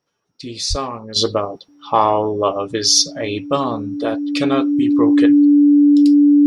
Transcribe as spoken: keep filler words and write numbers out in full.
The song is about how love is a bond that cannot be broken.